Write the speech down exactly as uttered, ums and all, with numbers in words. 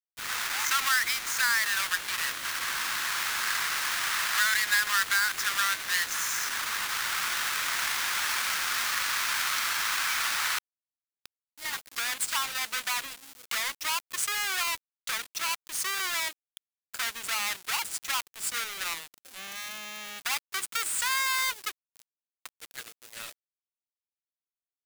Somewhere inside it overheated. Brody and them are about to run this. Yeah, Brand's telling everybody, don't drop the cereal. Don't drop the cereal. Cody's on, yes, drop the cereal. Mm, breakfast is served.